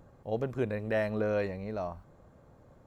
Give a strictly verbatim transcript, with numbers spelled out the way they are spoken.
โอ้เป็นผื่นแดงๆเลยอย่างนี้เหรอ